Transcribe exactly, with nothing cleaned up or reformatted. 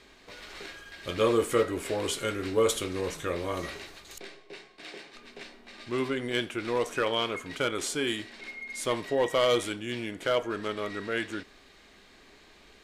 Another federal force entered western North Carolina. Moving into North Carolina from Tennessee, some four thousand Union cavalrymen under Major